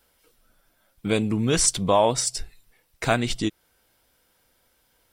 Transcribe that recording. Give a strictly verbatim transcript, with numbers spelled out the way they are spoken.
Wenn du Mist baust, kann ich dir